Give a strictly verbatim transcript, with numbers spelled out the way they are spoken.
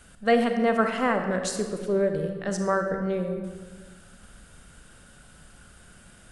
They had never had much superfluity, as Margaret knew.